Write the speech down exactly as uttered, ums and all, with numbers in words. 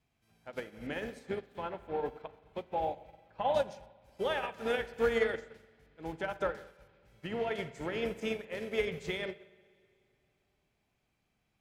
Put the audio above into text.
have a men's hoops Final Four co- football college playoff in the next three years. And we'll draft our B Y U Dream Team N B A Jam